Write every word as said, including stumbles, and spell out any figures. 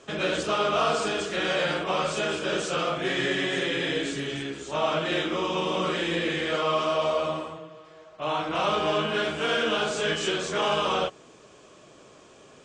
Τις θάλασσες και πάσες θεσσαβήσεις, αλληλούια. Ανάγωνε θέλας εξεσχά